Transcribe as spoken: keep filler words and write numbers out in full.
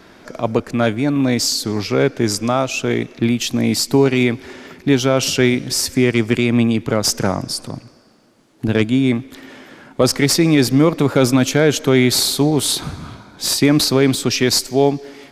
Обыкновенный сюжет из нашей личной истории, лежащей в сфере времени и пространства. Дорогие, воскресение из мертвых означает, что Иисус всем своим существом